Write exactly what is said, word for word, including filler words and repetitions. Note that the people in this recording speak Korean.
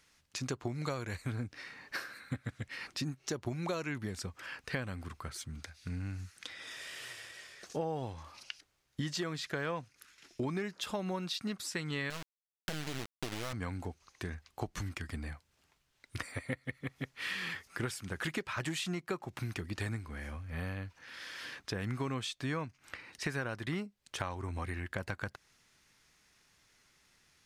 진짜 봄, 가을에는 진짜 봄, 가을을 위해서 태어난 그룹 같습니다. 음. 어, 이지영 씨가요. 오늘 처음 온 신입생이에요. 한국 목소리와 명곡들 고품격이네요. 네. 그렇습니다. 그렇게 봐주시니까 고품격이 되는 거예요. 예. 자, 임건호 씨도요. 세 살 아들이 좌우로 머리를 까딱까딱